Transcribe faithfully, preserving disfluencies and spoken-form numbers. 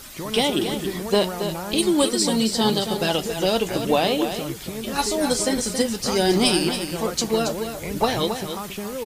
gay. That, that even with this only turned up about a third of the way, it has all the sensitivity I need for it to work well.